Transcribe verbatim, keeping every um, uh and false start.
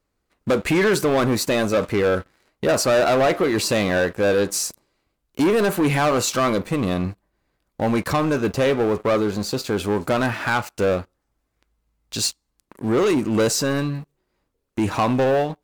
But Peter's the one who stands up here. Yeah, so I, I like what you're saying, Eric, that it's, even if we have a strong opinion, when we come to the table with brothers and sisters, we're going to have to just really listen, be humble,